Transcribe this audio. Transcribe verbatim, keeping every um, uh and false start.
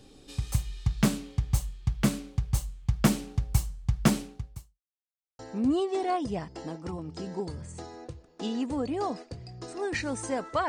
Невероятно громкий голос, и его рев слышался по